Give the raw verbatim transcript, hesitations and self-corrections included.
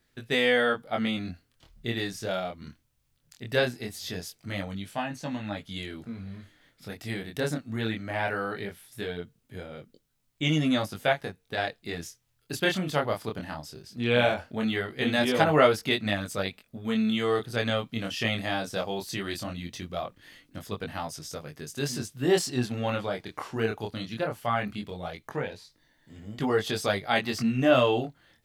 there, I mean, it is, um, it does, it's just, man, when you find someone like you, mm-hmm. it's like, dude, it doesn't really matter if the, uh, anything else. The fact that that is, especially when you talk about flipping houses. Yeah. When you're, and Big that's kind of where I was getting at. It's like when you're, because I know, you know, Shane has that whole series on YouTube about, you know, flipping houses, stuff like this. This is, this is one of like the critical things. You got to find people like Chris mm-hmm. to where it's just like, I just know